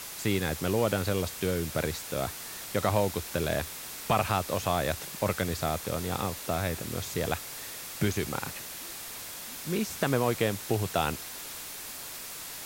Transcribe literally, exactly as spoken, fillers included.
siinä, että me luodaan sellaista työympäristöä, joka houkuttelee parhaat osaajat organisaatioon ja auttaa heitä myös siellä pysymään. Mistä me oikein puhutaan